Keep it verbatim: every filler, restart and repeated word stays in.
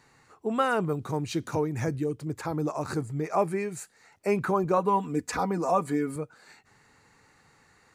Uman b'mkom shekohen hedyot mitami la'achiv me'aviv, ein kohen gadol mitami la'aviv.